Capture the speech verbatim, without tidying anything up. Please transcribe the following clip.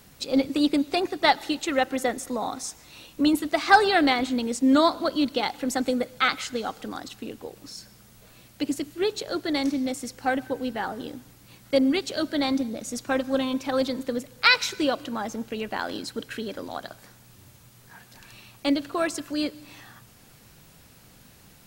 and that you can think that that future represents loss, it means that the hell you're imagining is not what you'd get from something that actually optimized for your goals. Because if rich open-endedness is part of what we value, then rich open-endedness is part of what an intelligence that was actually optimizing for your values would create a lot of. And of course, if we...